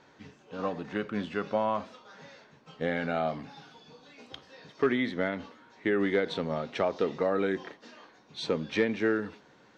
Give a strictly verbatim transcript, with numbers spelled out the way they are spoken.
let all the drippings drip off, and um, it's pretty easy, man. Here we got some uh, chopped up garlic, some ginger,